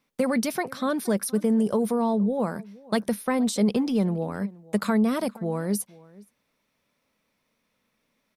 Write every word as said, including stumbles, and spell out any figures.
There were different conflicts within the overall war, like the French and Indian War, the Carnatic Wars,